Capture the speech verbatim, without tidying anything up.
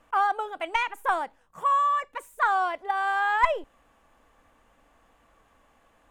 เออมึงเป็นแม่ประเสริฐโคตรประเสริฐเลย